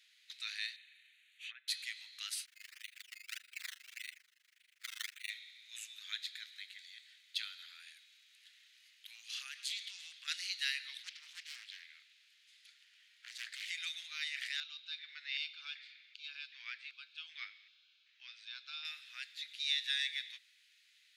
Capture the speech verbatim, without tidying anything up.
होता है हज के मकासद हुजूर हज करने के लिए जा रहा है, तो हाजी तो वो बन ही जाएगा, खुद ब खुद हो जाएगा। अच्छा, कई लोगों का ये ख्याल होता है कि मैंने एक हज किया है तो हाजी बन जाऊंगा, और ज्यादा हज किए जाएंगे तो